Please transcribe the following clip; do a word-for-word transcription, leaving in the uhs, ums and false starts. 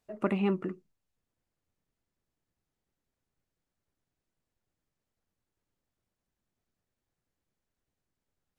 por ejemplo.